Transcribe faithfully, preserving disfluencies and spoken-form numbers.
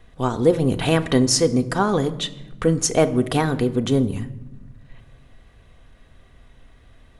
while living at Hampton-Sydney College, Prince Edward County, Virginia.